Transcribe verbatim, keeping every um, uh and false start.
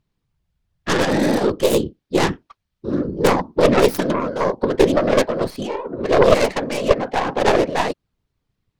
Ah, ok, ya. Mm, No, bueno, esa no, no, como te digo, no la conocía. La voy a dejarme ahí anotada para verla.